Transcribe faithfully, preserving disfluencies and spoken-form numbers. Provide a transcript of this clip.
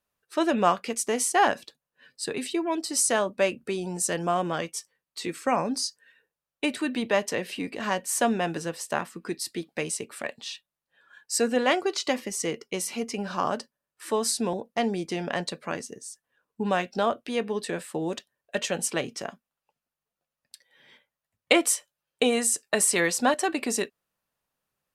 for the markets they served. So if you want to sell baked beans and Marmite to France, it would be better if you had some members of staff who could speak basic French. So the language deficit is hitting hard for small and medium enterprises who might not be able to afford a translator. It is a serious matter because it